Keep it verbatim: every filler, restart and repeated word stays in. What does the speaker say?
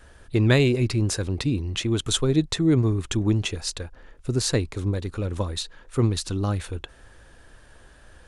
In May eighteen seventeen, she was persuaded to remove to Winchester for the sake of medical advice from Mister Lyford.